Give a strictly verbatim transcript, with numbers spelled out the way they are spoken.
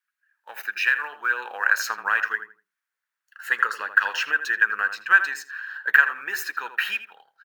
of the general will, or as some right-wing thinkers like Carl Schmitt did in the nineteen twenties, a kind of mystical people